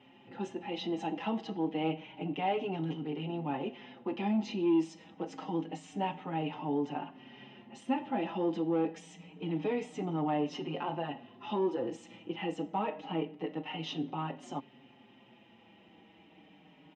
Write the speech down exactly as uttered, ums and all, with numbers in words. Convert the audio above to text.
Because the patient is uncomfortable there and gagging a little bit anyway, we're going to use what's called a snap ray holder. A snap ray holder works in a very similar way to the other holders. It has a bite plate that the patient bites on.